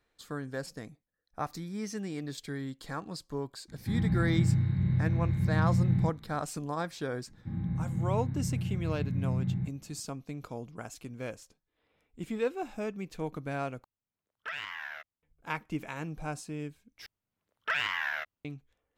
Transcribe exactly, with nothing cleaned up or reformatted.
for investing. After years in the industry, countless books, a few degrees, and one thousand podcasts and live shows, I've rolled this accumulated knowledge into something called Rask Invest. If you've ever heard me talk about a active and passive,